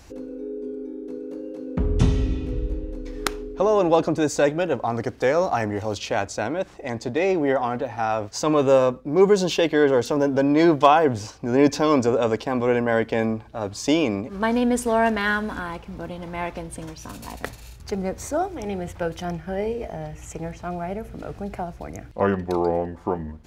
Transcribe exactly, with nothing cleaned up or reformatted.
Hello and welcome to this segment of On the Cocktail. I am your host Chad Samuth, and today we are honored to have some of the movers and shakers, or some of the, the new vibes, the new tones of, of the Cambodian American uh, scene. My name is Laura Mam, I'm a Cambodian American singer-songwriter. Jim Nipso, my name is Bo Chun Hui, a singer-songwriter from Oakland, California. I am Barong from